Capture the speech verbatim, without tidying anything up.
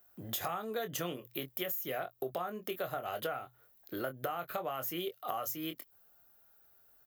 झाङ्गझुङ्ग् इत्यस्य उपान्तिकः राजा लद्दाखवासी आसीत्।